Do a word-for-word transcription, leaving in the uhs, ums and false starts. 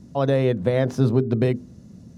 holiday advances with the big